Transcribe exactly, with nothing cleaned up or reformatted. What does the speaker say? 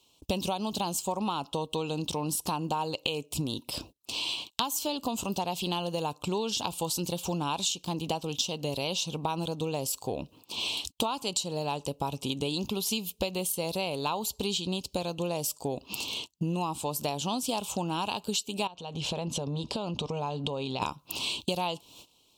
pentru a nu transforma totul într-un scandal etnic. Astfel, confruntarea finală de la Cluj a fost între Funar și candidatul C D R, Șerban Rădulescu. Toate celelalte partide, inclusiv P D S R, l-au sprijinit pe Rădulescu. Nu a fost de ajuns, iar Funar a câștigat la diferență mică în turul al doilea. Era al